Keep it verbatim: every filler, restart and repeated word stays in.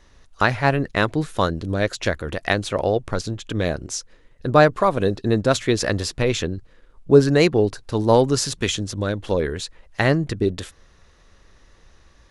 I had an ample fund in my exchequer to answer all present demands, and by a provident and industrious anticipation, was enabled to lull the suspicions of my employers and to bid